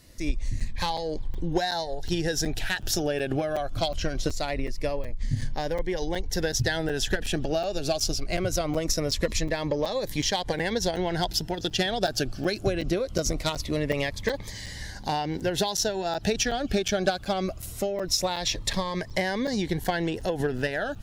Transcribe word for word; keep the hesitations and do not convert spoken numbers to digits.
see how well he has encapsulated where our culture and society is going. Uh, there will be a link to this down in the description below. There's also some Amazon links in the description down below. If you shop on Amazon and want to help support the channel, that's a great way to do it. Doesn't cost you anything extra. Um, there's also uh, Patreon, patreon.com forward slash Tom M. You can find me over there.